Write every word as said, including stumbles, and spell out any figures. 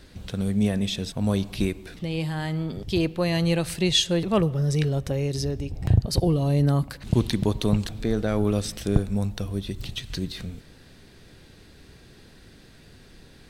Tanulni, hogy milyen is ez a mai kép. Néhány kép olyannyira friss, hogy valóban az illata érződik az olajnak. Kuti Botont például azt mondta, hogy egy kicsit úgy